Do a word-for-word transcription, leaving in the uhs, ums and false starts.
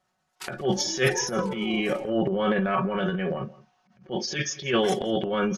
I pulled six of the old one and not one of the new one. I pulled six teal old ones